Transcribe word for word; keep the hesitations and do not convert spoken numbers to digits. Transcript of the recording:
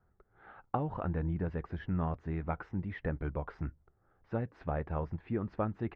Auch an der niedersächsischen Nordsee wachsen die Stempelboxen. Seit zweitausendvierundzwanzig